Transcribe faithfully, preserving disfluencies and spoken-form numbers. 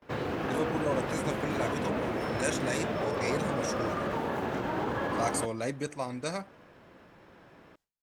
ليفربول لو ركزنا في كل لعبتهم ما تلاقيش لعيب جاي لها مشهور. بالعكس، هو اللعيب بيطلع عندها